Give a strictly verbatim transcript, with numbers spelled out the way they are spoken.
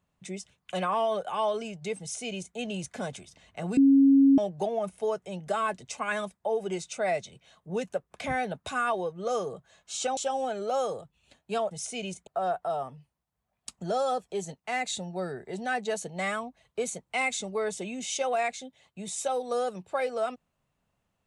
and all all these different cities in these countries, and we on going forth in God to triumph over this tragedy with the carrying the power of love, show, showing love. You know, in cities, uh, um, love is an action word. It's not just a noun; it's an action word. So you show action, you sow love and pray love.